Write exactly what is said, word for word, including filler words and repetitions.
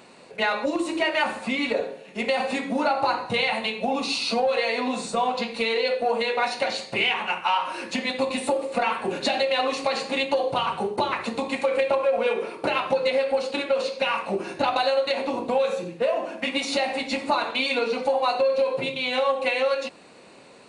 Minha música é minha filha, e minha figura paterna engula o choro e a ilusão de querer correr mais que as pernas. Ah, admito que sou fraco, já dei minha luz pra espírito opaco, pacto que foi feito ao meu eu, pra poder reconstruir meus cacos, trabalhando desde os doze. Eu me vi chefe de família, hoje formador de opinião, quem antes...